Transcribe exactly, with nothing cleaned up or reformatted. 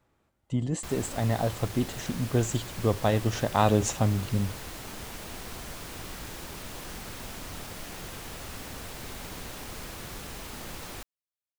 Die Liste ist eine alphabetische Übersicht über bayerische Adelsfamilien.